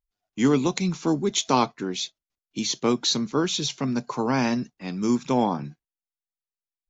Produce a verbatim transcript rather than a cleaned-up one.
"You're looking for witch-doctors." He spoke some verses from the Koran and moved on.